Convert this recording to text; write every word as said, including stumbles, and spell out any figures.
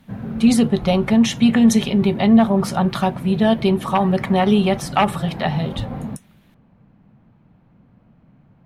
Diese Bedenken spiegeln sich in dem Änderungsantrag wider, den Frau McNally jetzt aufrechterhält.